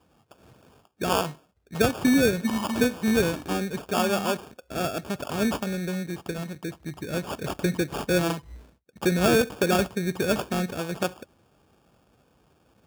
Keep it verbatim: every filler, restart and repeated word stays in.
Ja, sehr viel, sehr viel. Ähm, ich glaube, als äh, etwas angefangen bin, die ich gelernt habe, durch D T S, es klingt jetzt äh, generell vielleicht für D T S-Fans, aber ich habe